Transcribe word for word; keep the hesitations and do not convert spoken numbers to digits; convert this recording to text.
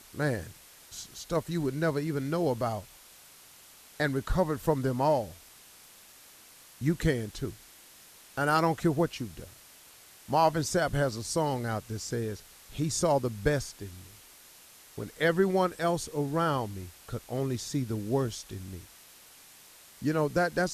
man, s stuff you would never even know about, and recovered from them all. You can too. And I don't care what you've done. Marvin Sapp has a song out that says, he saw the best in me when everyone else around me could only see the worst in me. You know, that that's